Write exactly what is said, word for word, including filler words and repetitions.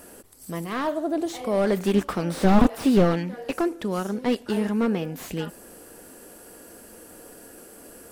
Manader dalla scola dil Consorzi Glion e contuorn ei Irma Menzli.